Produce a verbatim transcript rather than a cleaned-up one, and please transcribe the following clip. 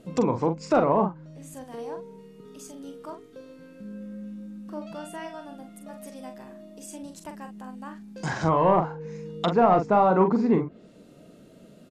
ともそっちだろ。嘘だよ。一緒に行こう。高校最後の夏祭りだから一緒に行きたかったんだ。おう。あ、じゃあ明日ろくじに